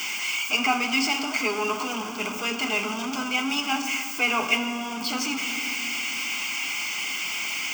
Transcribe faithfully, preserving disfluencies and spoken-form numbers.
En cambio yo siento que uno como mujer puede tener un montón de amigas, pero en muchas